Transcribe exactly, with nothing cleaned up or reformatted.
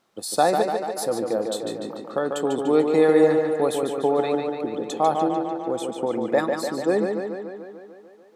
We'll save it, so we go to Pro Tools work area, voice recording, give it a title, voice recording bounce will do.